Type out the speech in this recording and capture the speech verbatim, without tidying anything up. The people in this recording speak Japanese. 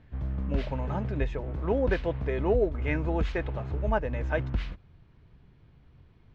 もうこのなんて言うんでしょう、ローで取ってローを現像してとか、そこまでね最近